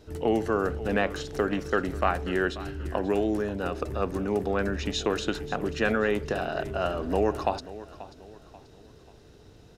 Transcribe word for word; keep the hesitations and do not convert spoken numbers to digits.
Over the next thirty, thirty-five years, a roll-in of, of renewable energy sources that would generate uh, a lower cost